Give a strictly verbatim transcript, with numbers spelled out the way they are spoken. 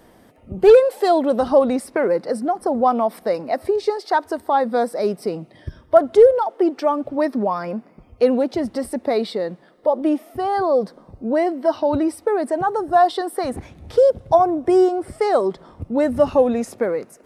Being filled with the Holy Spirit is not a one-off thing. Ephesians chapter five verse eighteen. But do not be drunk with wine, in which is dissipation, but be filled with the Holy Spirit. Another version says, keep on being filled with the Holy Spirit.